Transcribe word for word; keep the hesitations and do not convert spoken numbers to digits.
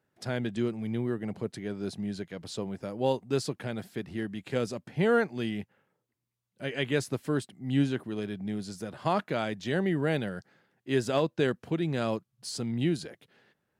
time to do it, and we knew we were going to put together this music episode, and we thought, well, this will kind of fit here, because apparently, I, I guess the first music-related news is that Hawkeye, Jeremy Renner, is out there putting out some music.